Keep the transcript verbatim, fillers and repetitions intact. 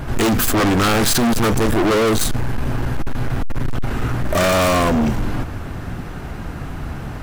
eight forty-nine season, I think it was. Um,